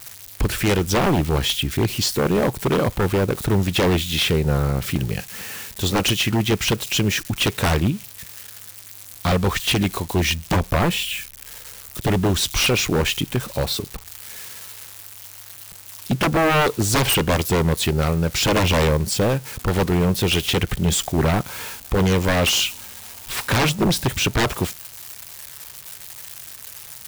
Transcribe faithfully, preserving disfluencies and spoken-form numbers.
potwierdzali właściwie historię, o której opowiada, którą widziałeś dzisiaj na filmie. To znaczy ci ludzie przed czymś uciekali albo chcieli kogoś dopaść, który był z przeszłości tych osób. I to było zawsze bardzo emocjonalne, przerażające, powodujące, że cierpnie skóra, ponieważ w każdym z tych przypadków